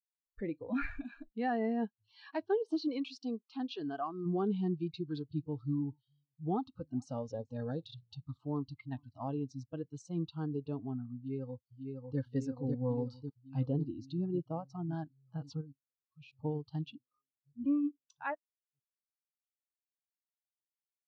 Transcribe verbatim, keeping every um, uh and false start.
pretty cool. yeah, yeah, yeah. I find it such an interesting tension that on one hand, VTubers are people who want to put themselves out there, right, to, to perform, to connect with audiences, but at the same time, they don't want to reveal, reveal their physical their, world their, their identities. Do you have any thoughts on that, that sort of push-pull tension? Mm, I